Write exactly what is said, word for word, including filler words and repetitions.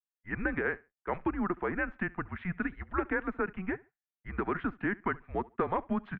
என்னங்க கம்பெனியோட finance statement விஷயத்துல இவ்ளோ கேர்லெஸ்ஸா இருக்கீங்க? இந்த வருஷம் ஸ்டேட்மெண்ட் மொத்தமா போச்சு.